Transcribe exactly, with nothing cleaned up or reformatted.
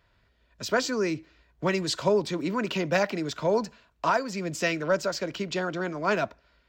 Especially when he was cold, too. Even when he came back and he was cold, I was even saying the Red Sox got to keep Jarren Duran in the lineup